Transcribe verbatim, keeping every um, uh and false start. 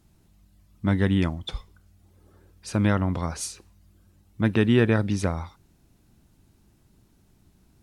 Magali entre. Sa mère l'embrasse. Magali a l'air bizarre.